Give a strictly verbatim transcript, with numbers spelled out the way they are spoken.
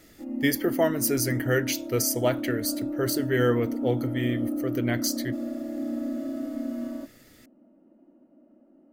These performances encouraged the selectors to persevere with Ogilvie for the next two